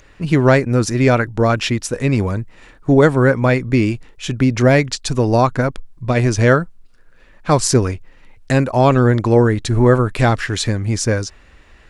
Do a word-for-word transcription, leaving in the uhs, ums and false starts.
You write in those idiotic broadsheets that anyone, whoever it might be, should be dragged to the lockup by his hair? How silly. And honor and glory to whoever captures him, he says.